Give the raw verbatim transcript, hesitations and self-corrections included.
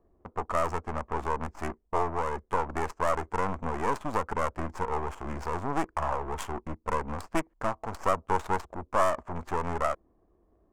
pokazati na pozornici ovo je to gdje stvari trenutno jesu, za kreativce ovo su izazovi, a ovo su i prednosti, kako sad to sve skupa funkcionira.